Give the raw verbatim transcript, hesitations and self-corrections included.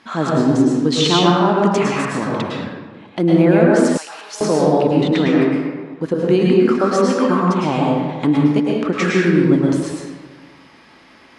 Husbands was Shalahab the tax collector, a narrow, soul given to drink, with a big, closely cropped head and thick, protruding lips.